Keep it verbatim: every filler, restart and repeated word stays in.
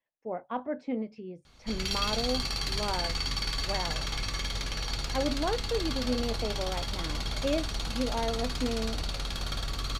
for opportunities to model love well. I would love for you to do me a favor right now. If you are listening